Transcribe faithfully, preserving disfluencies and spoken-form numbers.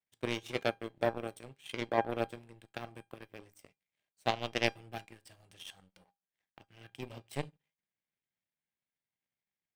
করে সেটা বাবর আজম, সেই বাবর আজম কিন্তু কামব্যাক করে ফেলেছে। তো আমাদের এখন বাকি হচ্ছে আমাদের শান্ত। আপনারা কি ভাবছেন?